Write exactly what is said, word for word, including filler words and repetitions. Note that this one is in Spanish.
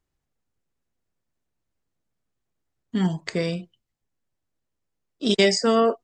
Ok. Y eso,